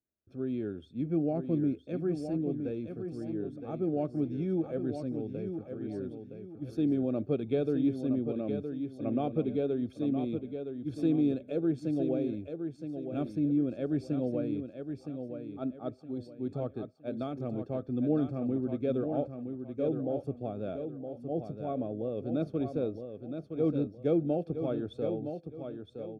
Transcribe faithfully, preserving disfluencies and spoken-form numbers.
Three years. You've been walking with me every single day for three years. I've been walking with you every single day for three years. You've seen me when I'm put together. You've seen me when I'm when I'm not put together. You've seen me. You've seen me in every single way. Every single way. And I've seen you in every single way. Every single way. I, I, we we talked at, at nighttime. We talked in the morning time. We were together. All we were together. Go multiply that. Multiply my love. And that's what he says. And that's what he says. Go multiply yourself. Multiply yourself.